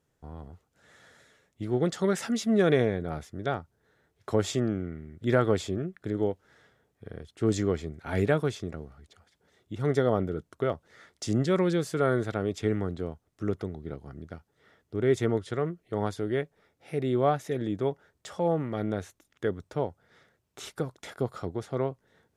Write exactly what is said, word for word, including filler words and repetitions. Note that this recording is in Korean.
어, 이 곡은 천구백삼십 년에 나왔습니다. 거신, 이라 거신, 그리고 예, 조지 거신, 아이라 거신이라고 하죠. 이 형제가 만들었고요. 진저 로저스라는 사람이 제일 먼저 불렀던 곡이라고 합니다. 노래의 제목처럼 영화 속에 해리와 셀리도 처음 만났을 때부터 티격태격하고 서로